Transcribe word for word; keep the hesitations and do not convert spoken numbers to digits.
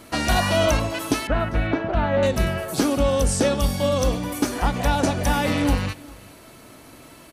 Acabou pra mim e pra ele, jurou seu amor, a casa caiu.